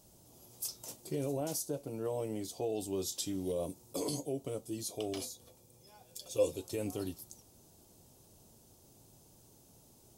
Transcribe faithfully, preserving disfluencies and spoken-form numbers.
Okay, the last step in drilling these holes was to um, open up these holes so the ten thirty